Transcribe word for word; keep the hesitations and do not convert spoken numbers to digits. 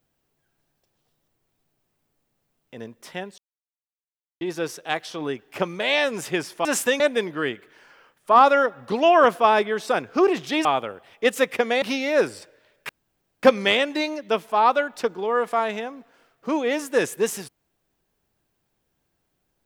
An intense. Jesus actually commands his Father. This thing in Greek. Father, glorify your Son. Who does Jesus Father? It's a command. He is commanding the Father to glorify him. Who is this? This is